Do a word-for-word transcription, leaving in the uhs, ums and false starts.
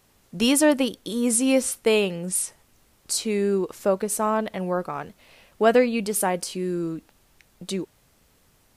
These are the easiest things to focus on and work on. Whether you decide to do